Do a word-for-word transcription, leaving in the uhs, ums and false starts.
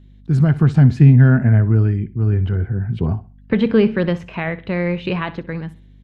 This is my first time seeing her, and I really, really enjoyed her as well. Particularly for this character, she had to bring this